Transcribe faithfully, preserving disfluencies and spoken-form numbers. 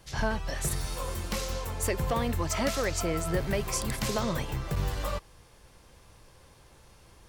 purpose. So find whatever it is that makes you fly.